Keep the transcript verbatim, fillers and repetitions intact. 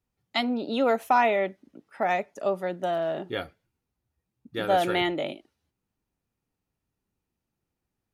And you were fired, correct, over the yeah, yeah, the that's right. mandate.